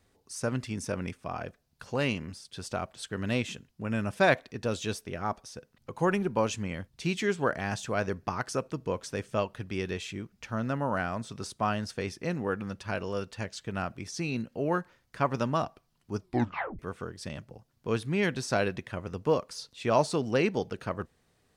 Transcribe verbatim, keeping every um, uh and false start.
seventeen seventy-five claims to stop discrimination, when in effect it does just the opposite. According to Bojmir, teachers were asked to either box up the books they felt could be at issue, turn them around so the spines face inward and the title of the text could not be seen, or cover them up, with paper, for example. Bojmir decided to cover the books. She also labeled the covered